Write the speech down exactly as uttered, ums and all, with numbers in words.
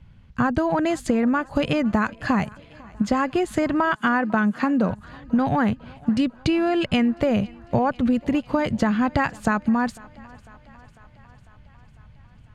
ᱟᱫᱚ ᱚᱱᱮ ᱥᱮᱨᱢᱟ ᱠᱷᱚᱡ ᱮ ᱫᱟᱜ ᱠᱷᱟᱡ ᱡᱟᱜᱮ ᱥᱮᱨᱢᱟ ᱟᱨ ᱵᱟᱝᱠᱷᱟᱱ ᱫᱚ ᱱᱚᱜᱼᱚᱭ ᱰᱤᱯᱴᱤᱣᱮᱞ ᱮᱱᱛᱮ ᱚᱛ ᱵᱷᱤᱛᱨᱤ ᱠᱷᱚᱡ ᱡᱟᱦᱟᱸᱴᱟᱜ ᱥᱟᱵᱢᱟᱨᱥ